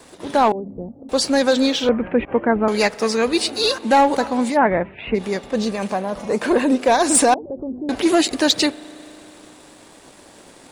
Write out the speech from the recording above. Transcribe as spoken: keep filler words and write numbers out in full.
Udało się. Po prostu najważniejsze, żeby ktoś pokazał, jak to zrobić i dał taką wiarę w siebie. Podziwiam pana tutaj, Koralika, za taką cierpliwość i też cierpliwość.